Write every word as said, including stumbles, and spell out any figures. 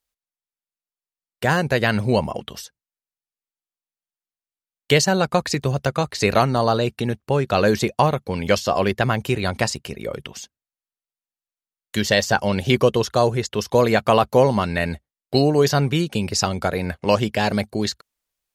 Kääntäjän huomautus. Kesällä kaksituhattakaksi rannalla leikkinyt poika löysi arkun, jossa oli tämän kirjan käsikirjoitus. Kyseessä on hikotuskauhistus Koljakala kolmannen, kuuluisan viikinkisankarin lohikäärmekuiska